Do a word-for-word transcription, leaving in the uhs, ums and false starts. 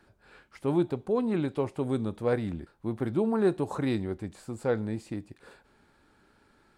Что вы-то поняли то, что вы натворили. Вы придумали эту хрень, вот эти социальные сети.